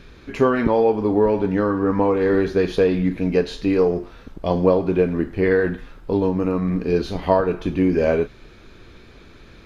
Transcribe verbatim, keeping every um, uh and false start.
Touring all over the world in your remote areas, they say you can get steel um, welded and repaired. Aluminum is harder to do that.